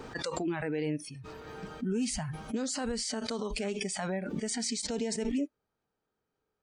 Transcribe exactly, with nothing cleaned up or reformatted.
Ato cunha reverencia. Luísa, non sabes xa todo o que hai que saber desas historias de Príncipe?